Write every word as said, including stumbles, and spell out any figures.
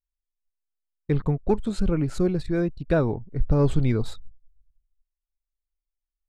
El concurso se realizó en la ciudad de Chicago, Estados Unidos.